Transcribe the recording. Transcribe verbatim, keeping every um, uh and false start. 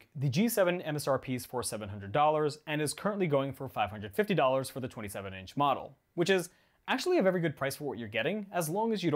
The G seven M S R Ps for seven hundred dollars and is currently going for five hundred fifty dollars for the twenty-seven inch model, which is actually a very good price for what you're getting, as long as you don't